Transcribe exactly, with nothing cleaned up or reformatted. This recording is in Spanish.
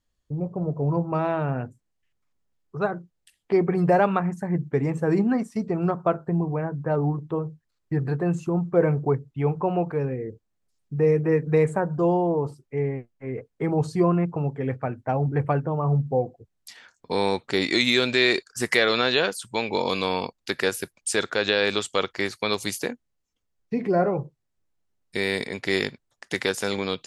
Fuimos como con unos más, o sea, que brindaran más esas experiencias. Disney sí tiene unas partes muy buenas de adultos y de entretención, pero en cuestión como que de, de, de, de esas dos eh, eh, emociones como que le falta, un, le falta más un poco. Ok, ¿y dónde se quedaron allá, supongo, o no? ¿Te quedaste cerca ya de los parques cuando fuiste? Sí, claro. Eh, ¿en que te quedaste en algún hotel?